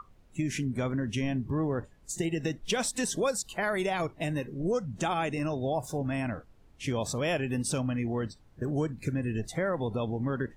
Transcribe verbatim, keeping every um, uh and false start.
Prosecution Governor Jan Brewer stated that justice was carried out and that Wood died in a lawful manner. She also added, in so many words, that Wood committed a terrible double murder